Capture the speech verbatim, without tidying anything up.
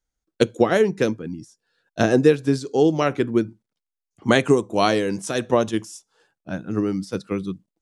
acquiring companies. Uh, and there's this whole market with micro acquire and side projects. I don't remember side projects